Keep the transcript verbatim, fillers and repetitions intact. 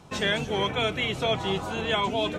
全国各地收集资料或